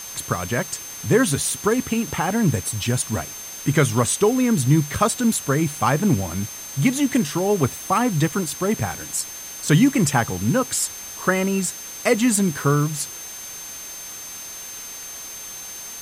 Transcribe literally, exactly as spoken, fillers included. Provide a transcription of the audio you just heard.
project, there's a spray paint pattern that's just right. Because Rust-Oleum's new Custom Spray five in one gives you control with five different spray patterns, so you can tackle nooks, crannies, edges, and curves